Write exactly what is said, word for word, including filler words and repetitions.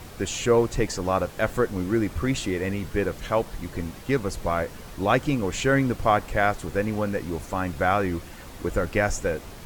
The show takes a lot of effort, and we really appreciate any bit of help you can give us by liking or sharing the podcast with anyone that you'll find value with our guests that